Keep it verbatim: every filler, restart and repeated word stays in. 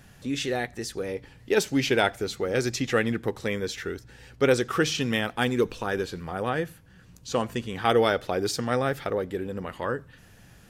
You should act this way. Yes, we should act this way. As a teacher, I need to proclaim this truth. But as a Christian man, I need to apply this in my life. So I'm thinking, how do I apply this in my life? How do I get it into my heart?